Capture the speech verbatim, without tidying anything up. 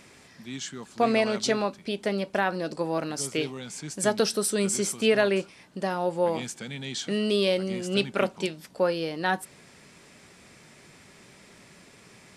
Pomenut ćemo pitanje pravne odgovornosti, zato što su insistirali da ovo nije ni protiv koje nacije.